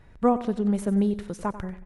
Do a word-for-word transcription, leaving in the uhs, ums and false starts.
brought little Miss a meat for supper.